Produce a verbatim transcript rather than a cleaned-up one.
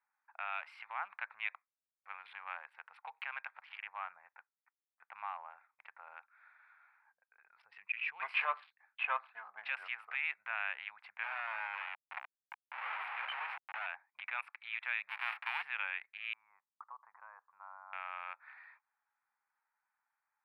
А Сиван, как мне развивается, это сколько километров от Еревана? Это, это мало, где-то совсем чуть-чуть. Ну, час, час езды. Час езды, да, и у тебя... Да, гигантское, и у тебя гигантское озеро, и кто-то играет на...